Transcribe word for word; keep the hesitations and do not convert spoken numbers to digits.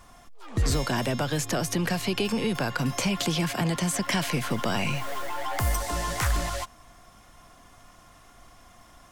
Sogar der Barista aus dem Café gegenüber kommt täglich auf eine Tasse Kaffee vorbei.